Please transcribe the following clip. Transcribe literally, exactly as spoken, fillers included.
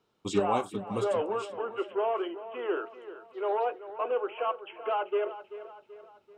Was your yeah, wife with mustard? No, we're, we're defrauding deer. You know what? I'll never shop at your goddamn